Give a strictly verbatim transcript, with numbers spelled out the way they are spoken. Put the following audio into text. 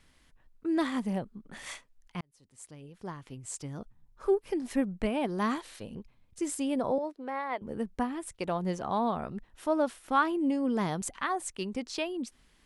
"Madam," answered the slave, laughing still, "who can forbear laughing to see an old man with a basket on his arm, full of fine new lamps, asking to change